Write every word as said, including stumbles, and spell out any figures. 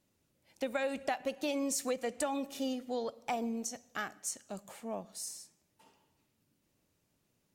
The road that begins with a donkey will end at a cross.